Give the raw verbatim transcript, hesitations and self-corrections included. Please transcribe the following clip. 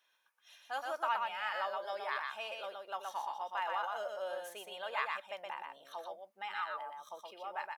ก็คือตอนเนี้ยเราเราอยากให้เราเราขอเขาไปว่าเออเออซีนนี้เราอยากให้เป็นแบบนี้เขาก็ไม่เอาแล้วเขาคิดว่าแบบ